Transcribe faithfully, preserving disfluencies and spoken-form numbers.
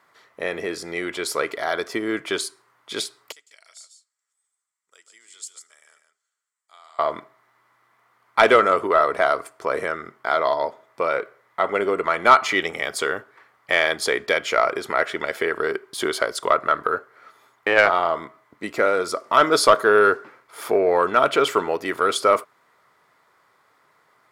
and his new just like attitude just just kicked ass. Like he was just the man. Um, I don't know who I would have play him at all, but I'm going to go to my not cheating answer and say Deadshot is my, actually my favorite Suicide Squad member. Yeah. Um, because I'm a sucker for not just for multiverse stuff,